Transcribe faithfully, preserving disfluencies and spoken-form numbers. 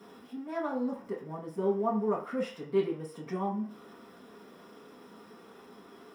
He never looked at one as though one were a Christian, did he, Mister John?